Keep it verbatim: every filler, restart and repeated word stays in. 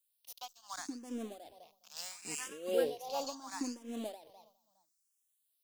Un daño moral. Un daño moral. Okay. Bueno, algo más, un daño moral.